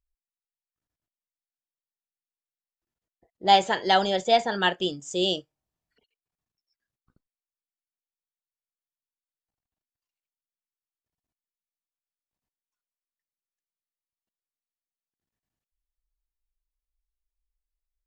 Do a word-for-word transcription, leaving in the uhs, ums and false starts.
La, de San- la Universidad de San Martín, sí.